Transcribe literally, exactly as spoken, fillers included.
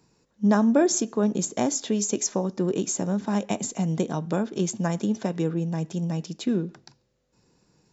Number sequence IS S three six four two eight seven five X and Date of birth IS nineteen February nineteen ninety two